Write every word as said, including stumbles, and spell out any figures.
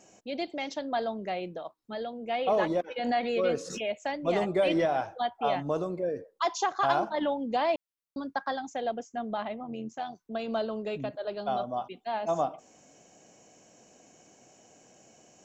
You did mention Malunggay, Doc. Malunggay, oh, lagi yeah, ko naririnig. Saan Malunggay, yan? Yeah. What, yeah. Uh, Malunggay. At saka huh? ang Malunggay. Pumunta ka lang sa labas ng bahay mo, minsan may malunggay ka talagang mapupitas. Tama.